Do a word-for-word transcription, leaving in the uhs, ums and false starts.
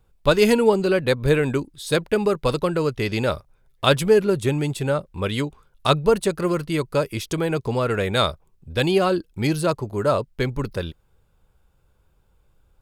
పదిహేను వందల డబ్బై రెండు సెప్టెంబర్ పదకొండవ తేదీన అజ్మేర్లో జన్మించిన మరియు అక్బర్ చక్రవర్తి యొక్క ఇష్టమైన కుమారుడైన దనియాల్ మీర్జాకు కూడా పెంపుడు తల్లి.